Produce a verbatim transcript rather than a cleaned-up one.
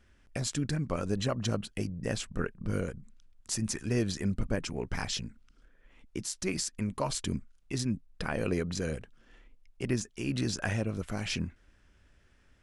As to temper, the Jubjub's a desperate bird, since it lives in perpetual passion. Its taste in costume is entirely absurd. It is ages ahead of the fashion.